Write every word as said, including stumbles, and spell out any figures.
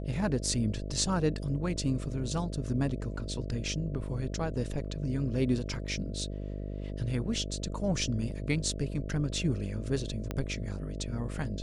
He had, it seemed, decided on waiting for the result of the medical consultation before he tried the effect of the young lady's attractions, and he wished to caution me against speaking prematurely of visiting the picture gallery to our friend.